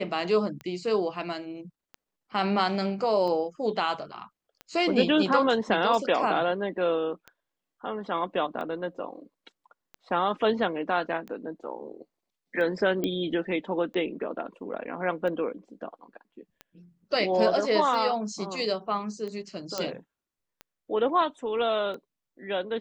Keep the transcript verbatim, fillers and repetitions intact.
本来就很低，所以我还蛮还蛮能够互搭的啦。所以你就是他们想要表达的那个，他们想要表达的那种，想要分享给大家的那种人生意义，就可以透过电影表达出来，然后让更多人知道那种感觉。对，可而且是用喜剧的方式去呈现。嗯、我的话，除了人的